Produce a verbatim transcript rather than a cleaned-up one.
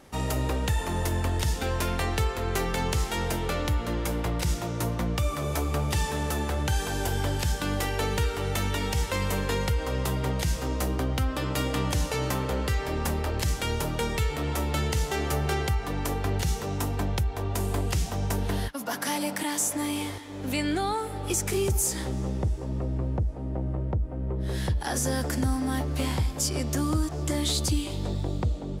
Красное вино искрится, а за окном опять идут дожди.